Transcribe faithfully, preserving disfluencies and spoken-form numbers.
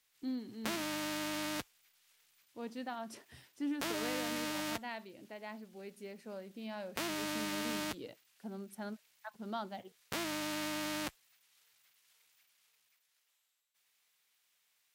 嗯嗯，我知道，就就是所谓的那种画大饼，大家是不会接受的，一定要有实质性的利益，可能才能把它捆绑在一起。